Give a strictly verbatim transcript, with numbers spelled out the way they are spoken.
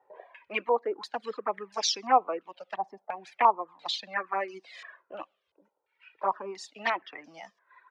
Nie było tej ustawy chyba wywłaszczeniowej, bo to teraz jest ta ustawa wywłaszczeniowa i no, trochę jest inaczej, nie?